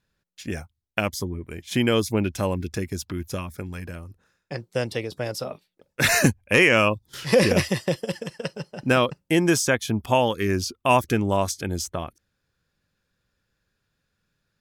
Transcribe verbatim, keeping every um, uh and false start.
Yeah, absolutely. She knows when to tell him to take his boots off and lay down. And then take his pants off. Ayo. Yeah. Now, in this section, Paul is often lost in his thoughts.